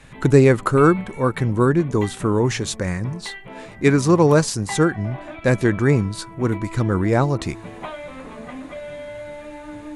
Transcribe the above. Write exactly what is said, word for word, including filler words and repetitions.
Could they have curbed or converted those ferocious bands? It is little less than certain that their dreams would have become a reality.